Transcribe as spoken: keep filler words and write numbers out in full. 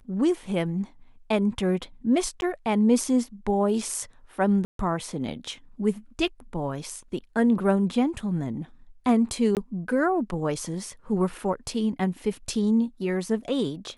With him entered Mister and Missus Boyce from the parsonage, with Dick Boyce, the ungrown gentleman, and two girl Boyces who were fourteen and fifteen years of age.